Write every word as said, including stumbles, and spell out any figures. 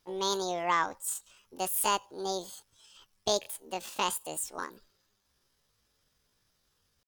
many routes, the set knave picked the fastest one.